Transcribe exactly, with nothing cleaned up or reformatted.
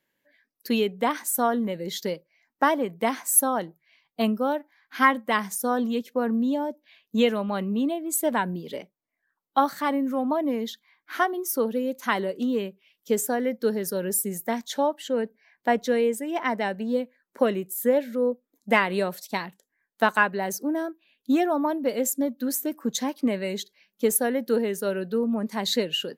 توی ده سال نوشته. بله ده سال. انگار هر ده سال یک بار میاد یه رمان مینویسه و میره. آخرین رمانش همین سهره طلاییه که سال دو هزار و سیزده چاپ شد و جایزه ادبی پولیتزر رو دریافت کرد و قبل از اونم یه رمان به اسم دوست کوچک نوشت که سال دو هزار و دو منتشر شد.